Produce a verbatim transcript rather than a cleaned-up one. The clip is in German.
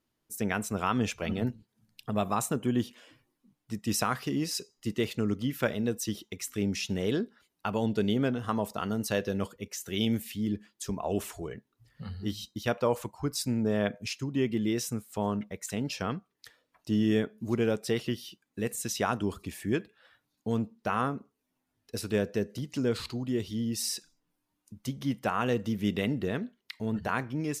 den ganzen Rahmen sprengen. Aber was natürlich die, die Sache ist, die Technologie verändert sich extrem schnell, aber Unternehmen haben auf der anderen Seite noch extrem viel zum Aufholen. Mhm. Ich, ich habe da auch vor kurzem eine Studie gelesen von Accenture, die wurde tatsächlich letztes Jahr durchgeführt und da, also der, der Titel der Studie hieß Digitale Dividende und mhm. da ging es